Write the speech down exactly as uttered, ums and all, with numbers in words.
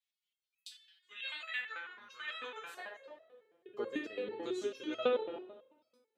Vogliamo rendere un gioiello perfetto? E poi vedremo cosa succederà dopo.